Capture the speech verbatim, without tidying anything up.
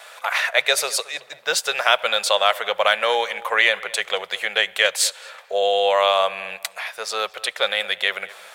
I guess it's, it, this didn't happen in South Africa, but I know in Korea in particular with the Hyundai Getz, or um, there's a particular name they gave in